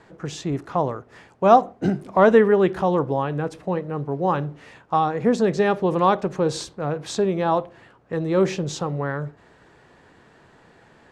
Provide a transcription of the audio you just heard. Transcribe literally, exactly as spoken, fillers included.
perceive color. Well, are they really colorblind? That's point number one. Uh, here's an example of an octopus uh, sitting out in the ocean somewhere.